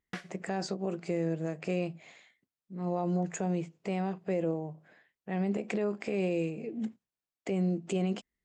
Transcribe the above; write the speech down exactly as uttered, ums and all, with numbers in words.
este caso porque de verdad que no va mucho a mis temas, pero realmente creo que ten- tienen que